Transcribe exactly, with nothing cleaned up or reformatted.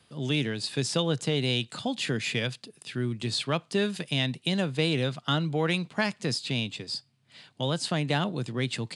leaders facilitate a culture shift through disruptive and innovative onboarding practice changes? Well, let's find out with Rachel